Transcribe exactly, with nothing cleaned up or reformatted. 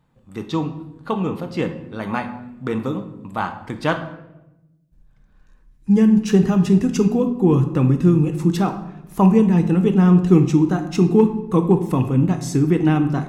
Việt Trung không ngừng phát triển lành mạnh, bền vững và thực chất. Nhân chuyến thăm chính thức Trung Quốc của Tổng Bí thư Nguyễn Phú Trọng, phóng viên Đài Tiếng nói Việt Nam thường trú tại Trung Quốc có cuộc phỏng vấn đại sứ Việt Nam tại